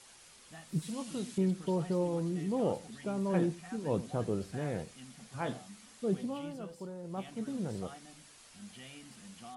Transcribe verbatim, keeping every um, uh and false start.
一目均衡表の下のみっつのチャートですね。はい。一番上がこれ、マック ディー になります。